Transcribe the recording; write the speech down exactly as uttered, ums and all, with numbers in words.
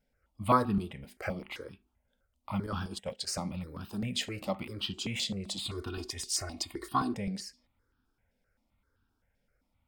via the medium of poetry. I'm your host, Doctor Sam Illingworth, and each week I'll be introducing you to some of the latest scientific findings